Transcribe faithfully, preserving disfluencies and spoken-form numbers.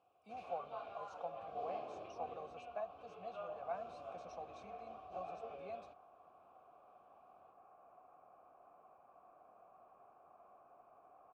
Informa els contribuents sobre els aspectes més rellevants que se sol·licitin dels expedients